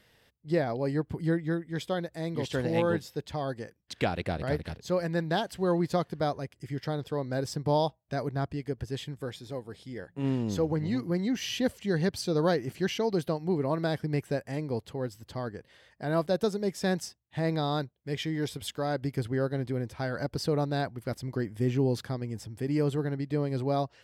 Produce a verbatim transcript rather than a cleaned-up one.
Yeah, well, you're you're you're you're starting to angle starting towards to angle. the target. Got it, got it, right? got it, got it. So, and then that's where we talked about, like, if you're trying to throw a medicine ball, that would not be a good position versus over here. Mm. So when you when you shift your hips to the right, if your shoulders don't move, it automatically makes that angle towards the target. And if that doesn't make sense, hang on. Make sure you're subscribed because we are going to do an entire episode on that. We've got some great visuals coming and some videos we're going to be doing as well.